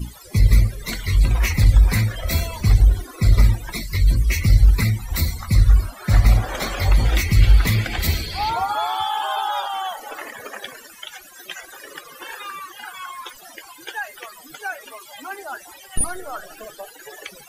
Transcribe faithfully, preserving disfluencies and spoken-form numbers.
何がある？